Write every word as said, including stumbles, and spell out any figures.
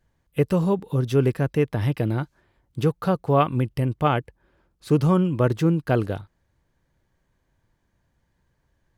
ᱮᱛᱚᱦᱚᱵ ᱚᱨᱡᱚ ᱞᱮᱠᱟᱛᱮ ᱛᱟᱦᱮᱸ ᱠᱟᱱᱟ ᱡᱚᱠᱠᱷᱚ ᱠᱚᱣᱟᱜ ᱢᱤᱫᱴᱮᱱ ᱯᱟᱴᱷ, ᱥᱩᱫᱷᱚᱱᱵᱚᱨᱡᱩᱱ ᱠᱟᱞᱜᱟ ᱾